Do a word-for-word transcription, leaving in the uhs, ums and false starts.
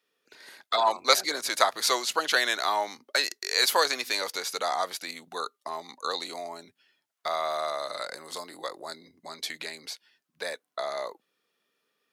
Um, Oh let's man. get into the topic. So spring training. Um, I- as far as anything else that stood out, obviously you worked um early on, uh, and it was only what one, one, two games that uh